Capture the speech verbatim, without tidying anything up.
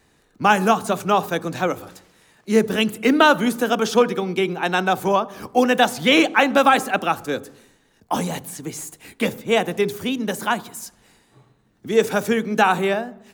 My Lords of Norfolk und Hereford, ihr bringt immer wüstere Beschuldigungen gegeneinander vor, ohne dass je ein Beweis erbracht wird. Euer Zwist gefährdet den Frieden des Reiches. Wir verfügen daher,